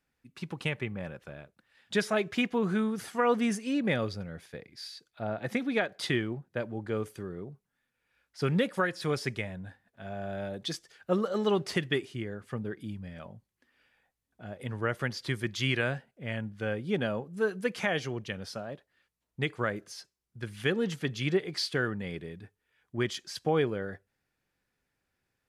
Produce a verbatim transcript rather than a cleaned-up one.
People can't be mad at that. Just like people who throw these emails in our face. Uh, I think we got two that we'll go through. So Nick writes to us again. Uh, just a, a little tidbit here from their email. Uh, in reference to Vegeta and the, you know, the, the casual genocide. Nick writes, the village Vegeta exterminated, which, spoiler,